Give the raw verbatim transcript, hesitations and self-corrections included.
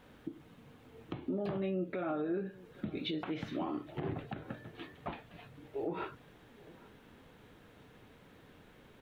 Morning Glow, which is this one. Oh.